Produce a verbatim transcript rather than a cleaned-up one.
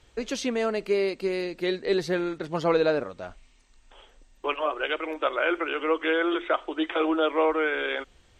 ¿Ha dicho Simeone que, que, que él, él es el responsable de la derrota? Bueno, habría que preguntarle a él, pero yo creo que él se adjudica algún error en